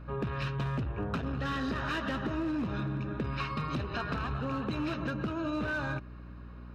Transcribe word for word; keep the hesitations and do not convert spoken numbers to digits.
అందాల ఆడబొమ్మ ఎంత బాగుంది ముద్దు గుమ్మ